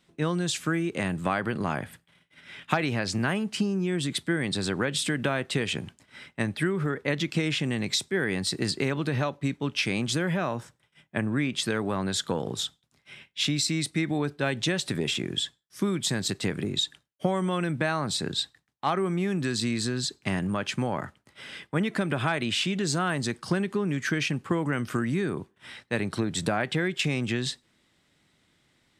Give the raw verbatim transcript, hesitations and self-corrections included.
illness-free, and vibrant life. Heidi has nineteen years' experience as a registered dietitian, and through her education and experience is able to help people change their health and reach their wellness goals. She sees people with digestive issues, food sensitivities, hormone imbalances, autoimmune diseases, and much more. When you come to Heidi, she designs a clinical nutrition program for you that includes dietary changes,